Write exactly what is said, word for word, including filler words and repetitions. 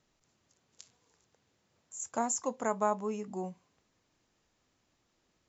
сказку про бабу ягу